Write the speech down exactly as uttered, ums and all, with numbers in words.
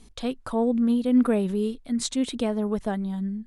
Take cold meat and gravy and stew together with onion.